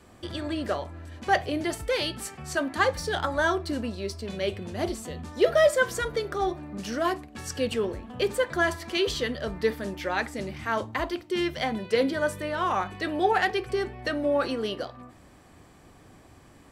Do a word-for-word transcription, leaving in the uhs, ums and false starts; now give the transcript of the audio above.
illegal. But in the States, some types are allowed to be used to make medicine. You guys have something called drug scheduling. It's a classification of different drugs and how addictive and dangerous they are. The more addictive, the more illegal.